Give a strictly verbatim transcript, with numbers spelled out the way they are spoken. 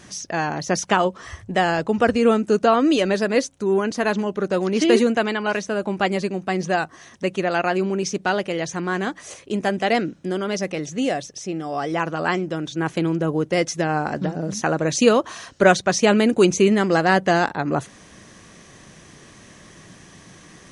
s'escau de compartir-ho amb tothom i, a més a més, tu en seràs molt protagonista, sí? Juntament amb la resta de companyes i companys d'aquí de, de la ràdio municipal aquella setmana. Intentarem, no només aquells dies, sinó al llarg de l'any, doncs, anar fent un degoteig de, de uh-huh. celebració, però especialment coincidint amb la data, amb la